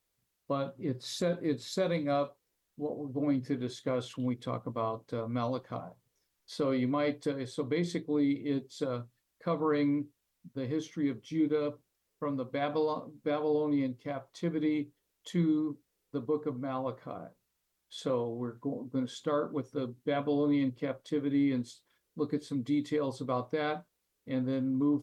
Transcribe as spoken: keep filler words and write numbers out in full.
but it's set, it's setting up what we're going to discuss when we talk about uh, Malachi. So you might, uh, so basically it's uh, covering the history of Judah from the Babylon, Babylonian captivity to the book of Malachi. So we're go- going to start with the Babylonian captivity and look at some details about that, and then move